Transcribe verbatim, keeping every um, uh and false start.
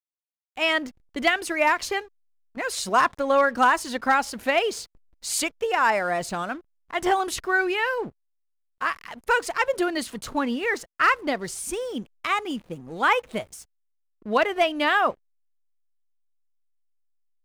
And the Dems' reaction? You know, slap the lower classes across the face, sick the I R S on them, and tell them screw you. I, folks, I've been doing this for twenty years. I've never seen anything like this. What do they know?